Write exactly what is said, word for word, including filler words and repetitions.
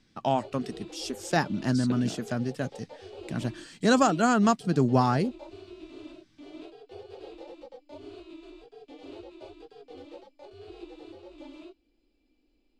arton till typ tjugofem än när man är tjugofem till trettio kanske. I alla fall, där har jag en mapp som heter Y.